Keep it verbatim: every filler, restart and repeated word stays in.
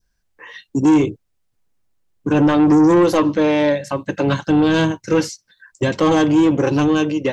Jadi berenang dulu sampai sampai tengah-tengah, terus jatuh lagi, berenang lagi,